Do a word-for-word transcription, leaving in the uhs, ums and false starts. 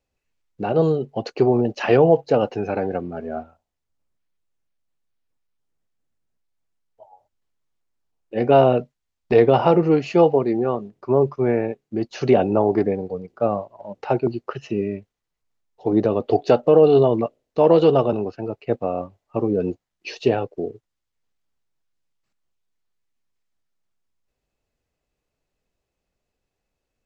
나는 어떻게 보면 자영업자 같은 사람이란 말이야. 내가, 내가 하루를 쉬어버리면 그만큼의 매출이 안 나오게 되는 거니까 어, 타격이 크지. 거기다가 독자 떨어져 나, 떨어져 나가는 거 생각해봐. 하루 연 휴재하고.